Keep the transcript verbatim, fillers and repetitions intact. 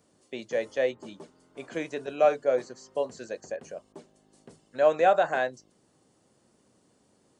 B J J G, including the logos of sponsors, et cetera. Now, on the other hand,